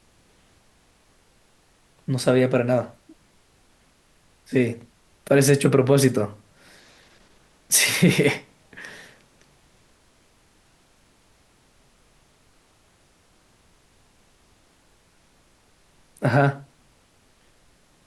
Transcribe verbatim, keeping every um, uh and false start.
No sabía para nada. Sí, parece hecho a propósito. Sí, ajá.